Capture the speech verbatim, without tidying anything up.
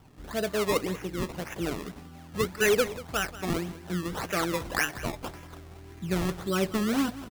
credible witnesses and testimony, the greatest platform and the strongest asset. That's life on Earth.